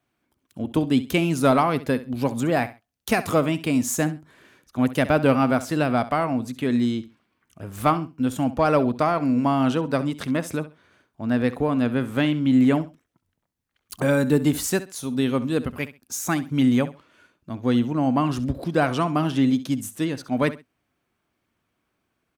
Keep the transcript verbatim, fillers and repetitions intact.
autour des quinze dollars, est aujourd'hui à quatre-vingt-quinze cents. Est-ce qu'on va être capable de renverser la vapeur? On dit que les ventes ne sont pas à la hauteur. On mangeait au dernier trimestre, là, on avait quoi? On avait vingt millions euh, de déficit sur des revenus d'à peu près cinq millions. Donc, voyez-vous, là, on mange beaucoup d'argent, on mange des liquidités. Est-ce qu'on va être